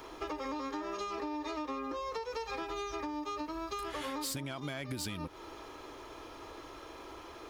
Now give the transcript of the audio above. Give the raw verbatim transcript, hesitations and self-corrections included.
Sing Out Magazine.